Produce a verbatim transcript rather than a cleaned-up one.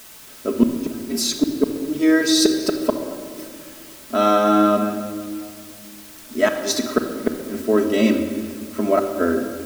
The Blue Jackets squeak over here, six to five. Um, yeah, just a crazy back and forth game from what I've heard.